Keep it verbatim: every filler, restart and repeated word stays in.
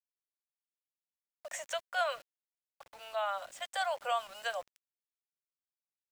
혹시 조금 뭔가 실제로 그런 문제는 없